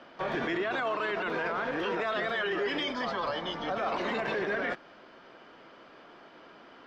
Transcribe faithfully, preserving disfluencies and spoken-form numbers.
Biryani order ചെയ്തിട്ടുണ്ട്. ബിരിയാണി എങ്ങനെ കഴിക്കും? ഇനി ഇംഗ്ലീഷ് പറ. ഇനി ഇംഗ്ലീഷ്